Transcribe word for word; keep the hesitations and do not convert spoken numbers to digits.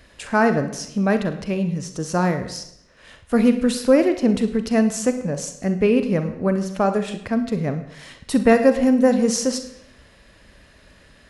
contrivance he might obtain his desires. For he persuaded him to pretend sickness, and bade him, when his father should come to him, to beg of him that his sister